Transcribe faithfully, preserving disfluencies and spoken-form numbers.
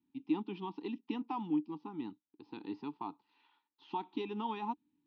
E tenta os lança ele tenta muito lançamento, esse é esse é o fato. Só que ele não erra